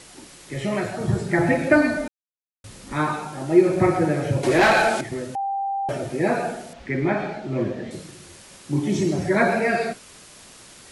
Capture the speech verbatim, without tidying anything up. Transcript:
que son las cosas que afectan a la mayor parte de la sociedad y sobre todo a la sociedad que más lo necesita. Muchísimas gracias.